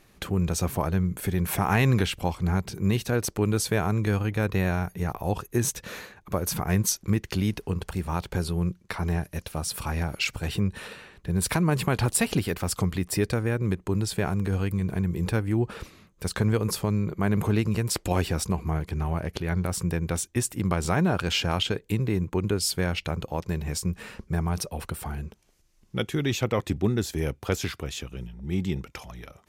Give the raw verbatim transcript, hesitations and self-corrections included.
tun, dass er vor allem für den Verein gesprochen hat, nicht als Bundeswehrangehöriger, der er auch ist, aber als Vereinsmitglied und Privatperson kann er etwas freier sprechen. Denn es kann manchmal tatsächlich etwas komplizierter werden mit Bundeswehrangehörigen in einem Interview. Das können wir uns von meinem Kollegen Jens Borchers nochmal genauer erklären lassen, denn das ist ihm bei seiner Recherche in den Bundeswehrstandorten in Hessen mehrmals aufgefallen. Natürlich hat auch die Bundeswehr Pressesprecherinnen, Medienbetreuer.